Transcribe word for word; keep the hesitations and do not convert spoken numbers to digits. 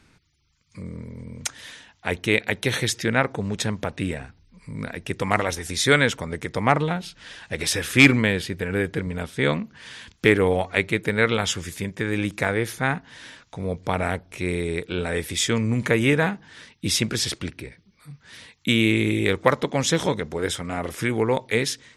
Hay que, hay que gestionar con mucha empatía. Hay que tomar las decisiones cuando hay que tomarlas, hay que ser firmes y tener determinación, pero hay que tener la suficiente delicadeza como para que la decisión nunca hiera y siempre se explique. Y el cuarto consejo, que puede sonar frívolo, es